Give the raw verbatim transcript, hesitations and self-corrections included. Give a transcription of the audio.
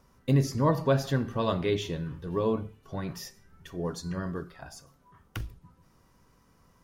In its northwestern prolongation, the road points towards Nuremberg Castle.